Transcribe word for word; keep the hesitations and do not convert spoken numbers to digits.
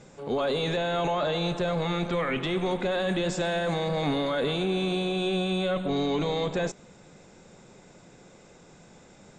وإذا رأيتهم تعجبك أجسامهم وإن يقولوا تسمع